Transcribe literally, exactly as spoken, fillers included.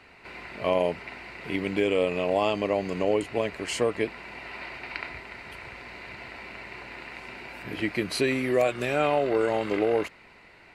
Uh, even did an alignment on the noise blinker circuit. As you can see right now, we're on the lower